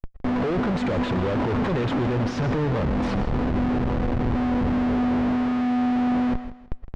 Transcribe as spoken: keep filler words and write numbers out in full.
All construction work will finish within several months.